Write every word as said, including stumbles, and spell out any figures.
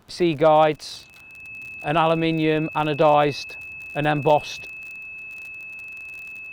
sea guides, and aluminium anodised and embossed